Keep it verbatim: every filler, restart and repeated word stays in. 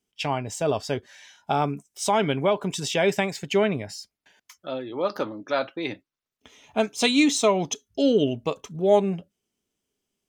China sell-off. So, um, Simon, welcome to the show. Thanks for joining us. Uh, you're welcome. I'm glad to be here. Um, so you sold all but one